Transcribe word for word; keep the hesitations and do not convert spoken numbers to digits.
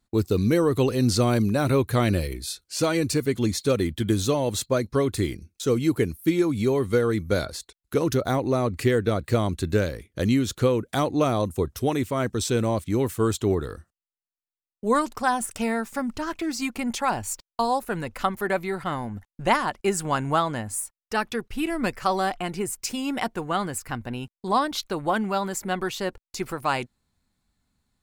with the miracle enzyme nattokinase, scientifically studied to dissolve spike protein so you can feel your very best. Go to out loud care dot com today and use code OUTLOUD for twenty-five percent off your first order. World-class care from doctors you can trust, all from the comfort of your home. That is One Wellness. Doctor Peter McCullough and his team at The Wellness Company launched the One Wellness membership to provide